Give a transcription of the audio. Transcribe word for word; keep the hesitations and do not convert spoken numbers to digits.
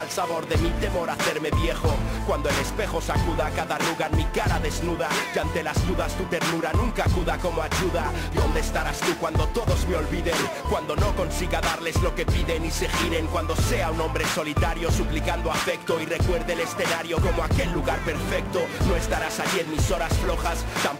Al sabor de mi temor a hacerme viejo, cuando el espejo sacuda cada arruga en mi cara desnuda, y ante las dudas tu ternura nunca acuda como ayuda. ¿Dónde estarás tú cuando todos me olviden? Cuando no consiga darles lo que piden y se giren, cuando sea un hombre solitario suplicando afecto y recuerde el escenario como aquel lugar perfecto. No estarás allí en mis horas flojas, tampoco